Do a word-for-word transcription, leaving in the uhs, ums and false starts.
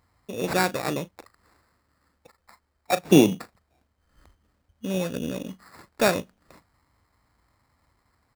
إجابة عليك. أكيد مية بالمية. طيب